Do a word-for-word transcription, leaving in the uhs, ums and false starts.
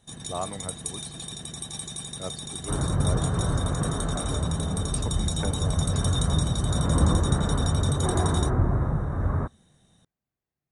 Planung halt berücksichtigen. Dazu gehört zum Beispiel Shopping-Center.